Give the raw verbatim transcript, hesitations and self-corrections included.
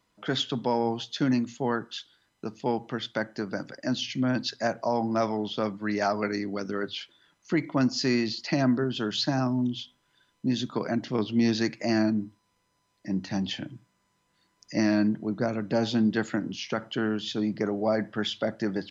crystal bowls, tuning forks, the full perspective of instruments at all levels of reality, whether it's frequencies, timbres, or sounds, musical intervals, music, and intention. And we've got a dozen different instructors, so you get a wide perspective. It's